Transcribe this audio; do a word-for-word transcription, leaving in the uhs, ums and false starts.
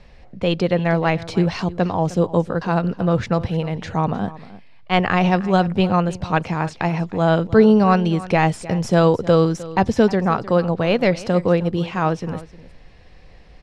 they did in their life to help them also overcome emotional pain and trauma. And I have loved being on this podcast. I have loved bringing on these guests. And so those episodes are not going away. They're still going to be housed in this